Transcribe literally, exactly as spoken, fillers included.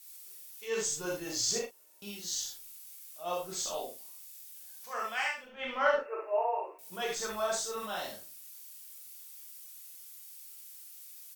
is the disease of the soul. For a man to be merciful makes him less than a man.